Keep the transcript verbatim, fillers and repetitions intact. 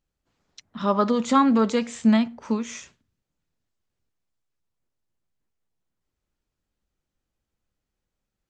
Havada uçan böcek, sinek, kuş.